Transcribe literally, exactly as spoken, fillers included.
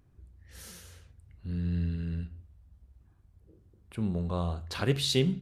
음, 좀 뭔가 자립심?